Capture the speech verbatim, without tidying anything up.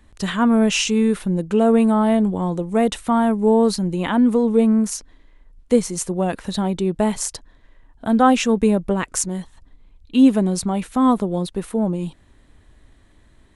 to hammer a shoe from the glowing iron while the red fire roars and the anvil rings. This is the work that I do best, and I shall be a blacksmith, even as my father was before me."